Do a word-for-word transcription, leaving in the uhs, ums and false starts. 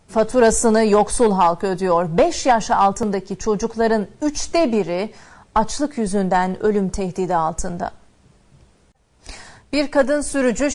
Faturasını yoksul halk ödüyor. beş yaş altındaki çocukların üçte biri açlık yüzünden ölüm tehdidi altında. Bir kadın sürücü